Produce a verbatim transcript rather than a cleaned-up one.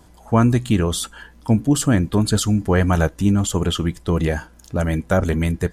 Juan de Quirós compuso entonces un poema latino sobre su victoria, lamentablemente